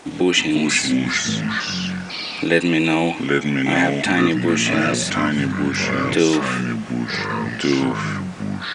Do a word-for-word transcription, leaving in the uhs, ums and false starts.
bushings. Let me know. Let me know. I have tiny bushings. Tiny bushings. Doof. Doof.